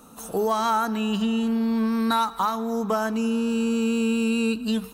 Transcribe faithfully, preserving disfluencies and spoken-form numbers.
إخوانهن أو بني